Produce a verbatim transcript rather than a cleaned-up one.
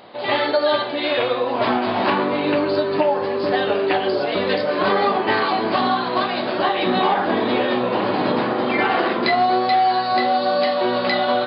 Candle up to you. Use a torch instead of gonna see this through. Now, come on, let me, let me mark you.